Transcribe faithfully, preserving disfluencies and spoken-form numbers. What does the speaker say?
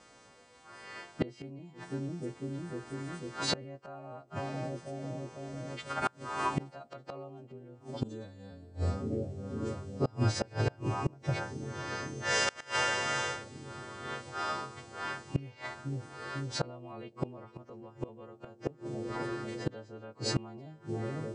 Di sini, di sini, di sini, di sini saya tak minta pertolongan dulu. Iya, iya, iya. Allahumma shalli ala Muhammad. Assalamualaikum warahmatullahi wabarakatuh. Saudara-saudaraku semuanya.